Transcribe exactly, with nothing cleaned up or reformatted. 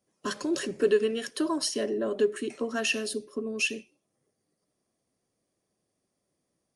Par contre, il peut devenir torrentiel lors de pluies orageuses ou prolongées.